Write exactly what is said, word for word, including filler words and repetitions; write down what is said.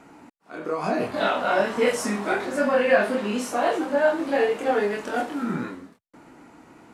Er det bra her? Ja, det er helt supert. Hvis jeg bare greier å få lys der, men det greier ikke å lage etter hvert. Mm.